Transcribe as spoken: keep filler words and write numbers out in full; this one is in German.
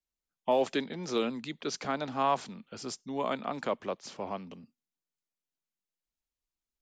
Auf den Inseln gibt es keinen Hafen, es ist nur ein Ankerplatz vorhanden.